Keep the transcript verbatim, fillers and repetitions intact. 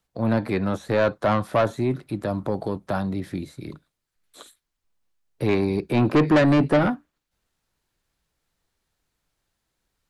Una que no sea tan fácil y tampoco tan difícil. Eh, ¿en qué planeta